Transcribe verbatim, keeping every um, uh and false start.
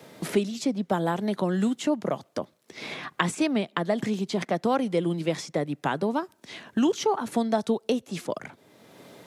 felice di parlarne con Lucio Brotto. Assieme ad altri ricercatori dell'Università di Padova, Lucio ha fondato Etifor.